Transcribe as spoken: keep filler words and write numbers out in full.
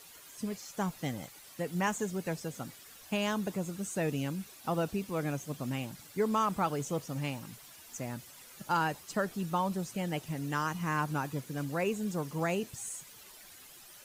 too much stuff in it that messes with their system. Ham because of the sodium, although people are going to slip them ham. Your mom probably slips them ham, Sam. Uh, turkey bones or skin they cannot have, not good for them. Raisins or grapes,